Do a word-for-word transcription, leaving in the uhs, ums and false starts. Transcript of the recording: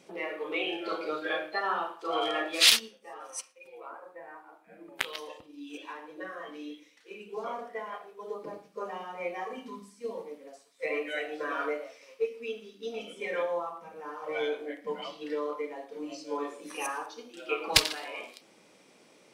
L'argomento che ho trattato nella mia vita riguarda appunto gli animali e riguarda in modo particolare la riduzione della sofferenza animale, e quindi inizierò a parlare un pochino dell'altruismo efficace, di che cosa è.